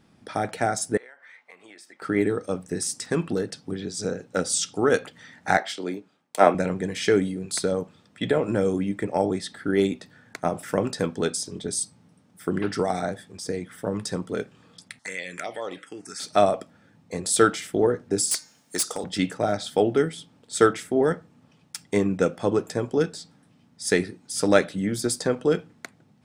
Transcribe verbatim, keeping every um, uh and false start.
podcast there. He is the creator of this template, which is a, a script actually um, that I'm going to show you. And so if you don't know, you can always create um, from templates and just from your drive and say from template. And I've already pulled this up and searched for it. This is called G-Class folders. Search for it in the public templates. Say select use this template.